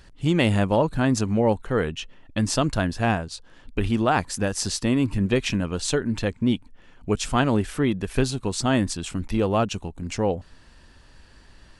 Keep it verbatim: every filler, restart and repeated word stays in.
He may have all kinds of moral courage, and sometimes has, but he lacks that sustaining conviction of a certain technique which finally freed the physical sciences from theological control.